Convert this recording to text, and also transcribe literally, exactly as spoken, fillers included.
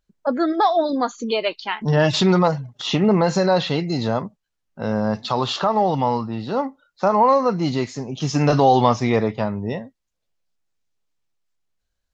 tadında olması gereken. Yani şimdi ben şimdi mesela şey diyeceğim. e, çalışkan olmalı diyeceğim. Sen ona da diyeceksin ikisinde de olması gereken diye.